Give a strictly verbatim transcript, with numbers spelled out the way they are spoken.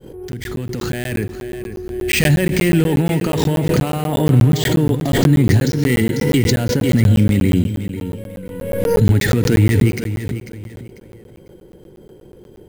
तुझको तो खैर शहर के लोगों का खौफ था और मुझको अपने घर से इजाज़त नहीं मिली। मुझको तो ये भी